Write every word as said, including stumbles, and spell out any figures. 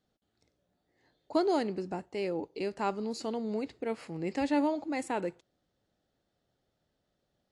Quando o ônibus bateu, eu estava num sono muito profundo. Então já vamos começar daqui.